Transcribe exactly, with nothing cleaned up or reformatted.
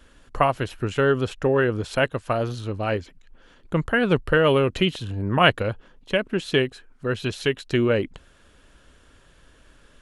Prophets preserve the story of the sacrifices of Isaac. Compare the parallel teachings in Micah chapter six, verses six to eight.